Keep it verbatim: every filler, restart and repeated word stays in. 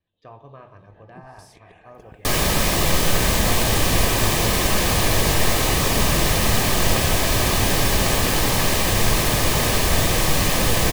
จองเข้ามาผ่าน Agoda ผ่านเข้าระบบ